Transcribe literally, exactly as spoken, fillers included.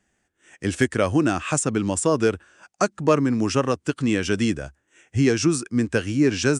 الفكرة هنا حسب المصادر أكبر من مجرد تقنية جديدة، هي جزء من تغيير جذري